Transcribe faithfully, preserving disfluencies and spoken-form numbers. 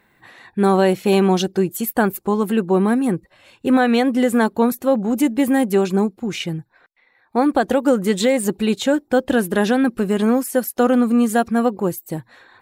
Новая фея может уйти с танцпола в любой момент, и момент для знакомства будет безнадежно упущен. Он потрогал диджея за плечо, тот раздраженно повернулся в сторону внезапного гостя.